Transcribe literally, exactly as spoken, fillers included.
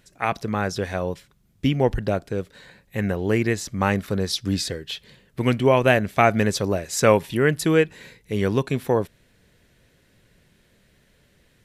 optimize their health, be more productive, and the latest mindfulness research. We're going to do all that in five minutes or less. So if you're into it and you're looking for